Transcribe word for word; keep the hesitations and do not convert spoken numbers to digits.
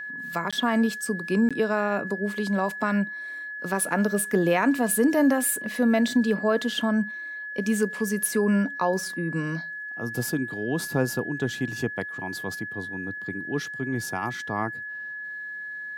wahrscheinlich zu Beginn ihrer beruflichen Laufbahn was anderes gelernt. Was sind denn das für Menschen, die heute schon diese Positionen ausüben? Also das sind großteils sehr unterschiedliche Backgrounds, was die Personen mitbringen. Ursprünglich sehr stark